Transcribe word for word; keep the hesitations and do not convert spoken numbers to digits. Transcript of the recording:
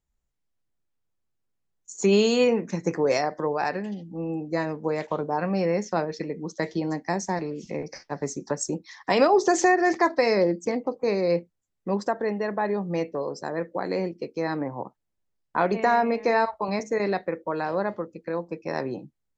Sí, fíjate que voy a probar, mm, ya voy a acordarme de eso, a ver si le gusta aquí en la casa el, el cafecito así. A mí me gusta hacer el café, siento que me gusta aprender varios métodos, a ver cuál es el que queda mejor. Ahorita me he Eh, quedado con este de la percoladora porque creo que queda bien.